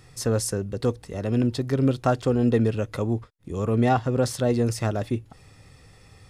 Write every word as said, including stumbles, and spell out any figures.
ሰበሰበበት ወቅት ያለ ምንም ችግር ምርታቸውን እንደሚረከቡ የኦሮሚያ ህብረት ስራ ኤጀንሲ ኃላፊ